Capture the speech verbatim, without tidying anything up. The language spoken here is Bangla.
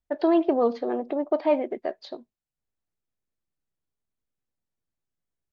তা তুমি কি বলছো, মানে তুমি কোথায় যেতে চাচ্ছো?